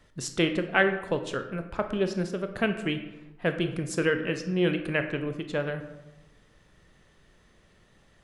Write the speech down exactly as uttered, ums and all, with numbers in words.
The state of agriculture and the populousness of a country have been considered as nearly connected with each other.